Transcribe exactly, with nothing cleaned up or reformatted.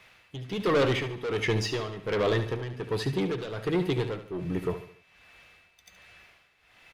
Il titolo ha ricevuto recensioni prevalentemente positive dalla critica e dal pubblico.